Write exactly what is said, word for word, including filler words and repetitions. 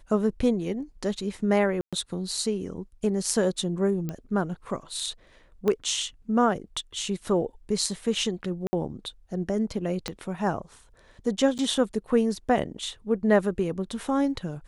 of opinion that if Mary was concealed in a certain room at Manor Cross, which might, she thought, be sufficiently warmed and ventilated for health, the judges of the Queen's Bench would never be able to find her.